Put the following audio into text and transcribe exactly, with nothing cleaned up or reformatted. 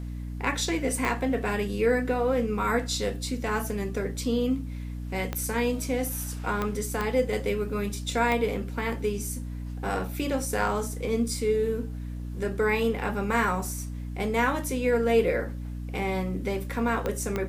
Actually, this happened about a year ago in March of two thousand thirteen. That scientists um, decided that they were going to try to implant these uh, fetal cells into the brain of a mouse. And now it's a year later, and they've come out with some